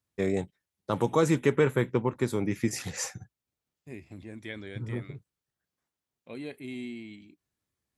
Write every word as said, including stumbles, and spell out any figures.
Qué bien. Tampoco decir que perfecto porque son difíciles. Sí, yo entiendo, yo entiendo. Oye, y